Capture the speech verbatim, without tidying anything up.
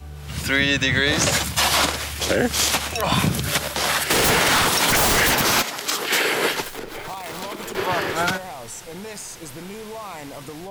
Three degrees. Sure. Hi, welcome to the warehouse, and this is the new line of the